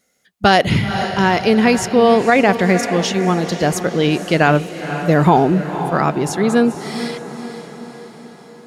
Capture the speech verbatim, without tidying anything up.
But, uh, in high school right after high school, she wanted to desperately get out of their home for obvious reasons